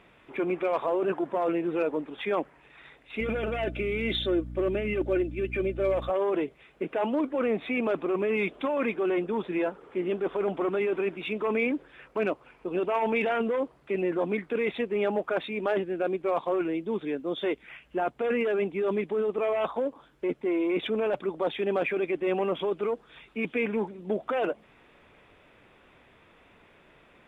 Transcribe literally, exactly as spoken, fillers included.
ocho mil trabajadores ocupados en la industria de la construcción. Si es verdad que eso, el promedio cuarenta y ocho mil trabajadores, está muy por encima del promedio histórico de la industria, que siempre fuera un promedio de treinta y cinco mil, bueno, lo que nos estamos mirando, que en el dos mil trece teníamos casi más de setenta mil trabajadores en la industria, entonces la pérdida de veintidós mil puestos de trabajo este, es una de las preocupaciones mayores que tenemos nosotros, y buscar